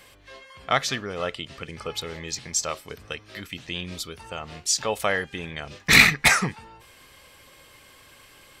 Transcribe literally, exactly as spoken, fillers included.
I actually really liking putting clips over music and stuff with like goofy themes, with um, Skullfire being um